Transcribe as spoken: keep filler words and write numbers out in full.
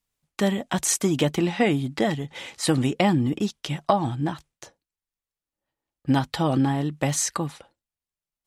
fortsätter att stiga till höjder som vi ännu icke anat. Nathanael Beskov.